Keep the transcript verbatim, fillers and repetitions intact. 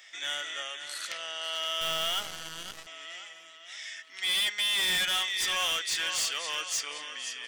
نظر خواهی میمیرم تا چشاتو میبینم